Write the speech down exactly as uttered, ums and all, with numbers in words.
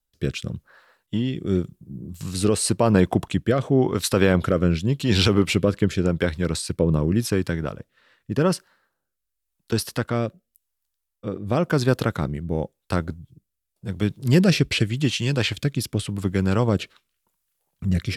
pieczną. I w rozsypanej kubki piachu wstawiałem krawężniki, żeby przypadkiem się ten piach nie rozsypał na ulicę i tak dalej. I teraz to jest taka walka z wiatrakami, bo tak jakby nie da się przewidzieć i nie da się w taki sposób wygenerować jakichś